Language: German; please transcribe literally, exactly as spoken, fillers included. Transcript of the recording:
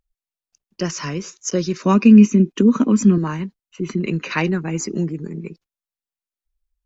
Das heißt, solche Vorgänge sind durchaus normal, sie sind in keiner Weise ungewöhnlich.